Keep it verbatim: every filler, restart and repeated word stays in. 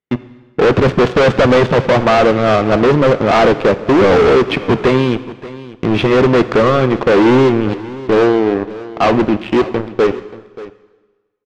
outras pessoas também são formadas na, na mesma área que a tua, ou tipo, tem engenheiro mecânico aí, ou algo do tipo, não sei.